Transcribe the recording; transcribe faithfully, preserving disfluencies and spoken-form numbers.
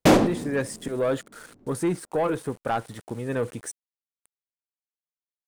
deixa de assistir, lógico. Você escolhe o seu prato de comida, né? O que, que